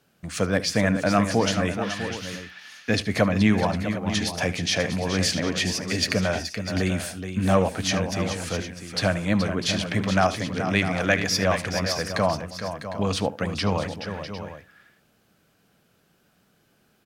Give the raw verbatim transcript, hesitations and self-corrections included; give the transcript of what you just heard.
for the next thing. And, and unfortunately, unfortunately, there's become a new one, which has taken shape more recently, which is, is going to leave no opportunity for turning inward, which is people now think that leaving a legacy after once they've gone was what brings joy.